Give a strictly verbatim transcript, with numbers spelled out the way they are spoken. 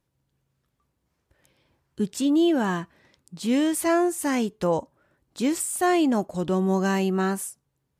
うちにはじゅうさんさいとじゅっさいの子供がいます。